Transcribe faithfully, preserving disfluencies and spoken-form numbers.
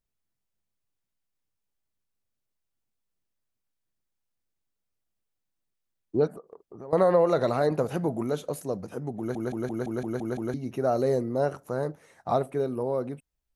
يس. طب انا انا اقول لك على حاجه، انت بتحب الجلاش اصلا، بتحب الجلاش، جلاش جلاش جلاش جلاش جلاش جلاش يجي كده عليا دماغ، فاهم؟ عارف كده اللي هو اجيب